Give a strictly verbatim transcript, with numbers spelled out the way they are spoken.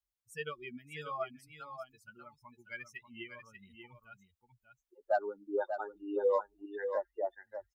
Cero, bienvenido, bienvenido, te saludan Juan Cucarese y Diego Rodríguez. ¿Cómo estás? ¿Cómo estás? ¿Qué tal? Buen día, buen día, buen día, gracias, gracias.